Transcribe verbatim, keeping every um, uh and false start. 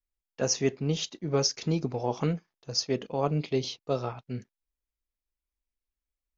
Das wird nicht übers Knie gebrochen, das wird ordentlich beraten.